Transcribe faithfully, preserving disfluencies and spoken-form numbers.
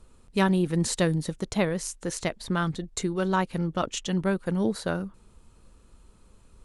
The uneven stones of the terrace the steps mounted to were lichen-blotched and broken also.